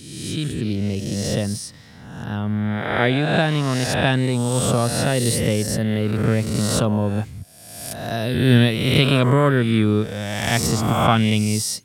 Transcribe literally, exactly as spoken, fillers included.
seems to be making sense. Um, are you planning on expanding also outside the States and maybe correcting some of... Uh, taking a broader view, uh, access to funding is